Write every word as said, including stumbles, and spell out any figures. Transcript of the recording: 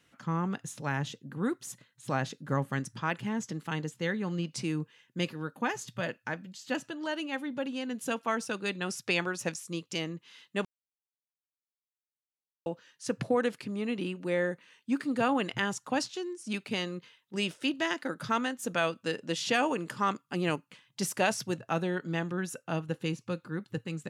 com slash groups slash girlfriends podcast and find us there. You'll need to make a request, but I've just been letting everybody in, and so far so good. No spammers have sneaked in. No supportive community where you can go and ask questions. You can leave feedback or comments about the, the show and com, you know, discuss with other members of the Facebook group the things that